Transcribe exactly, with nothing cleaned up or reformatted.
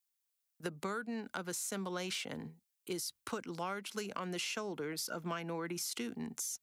The burden of assimilation is put largely on the shoulders of minority students.